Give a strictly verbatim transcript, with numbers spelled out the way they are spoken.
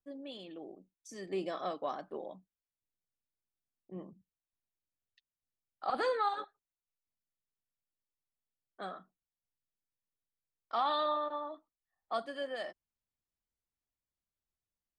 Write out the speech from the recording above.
是秘鲁、智利跟厄瓜多。嗯，哦，真的吗？嗯，哦，哦，对对对，